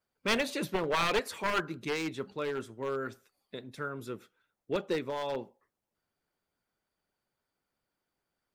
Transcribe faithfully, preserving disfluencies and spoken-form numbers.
Man, it's just been wild. It's hard to gauge a player's worth in terms of what they've all